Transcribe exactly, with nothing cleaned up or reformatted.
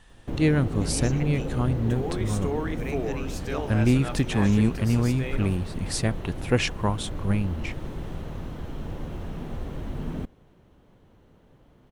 Dear uncle, send me a kind note tomorrow, and leave to join you anywhere you please, except at Thrushcross Grange.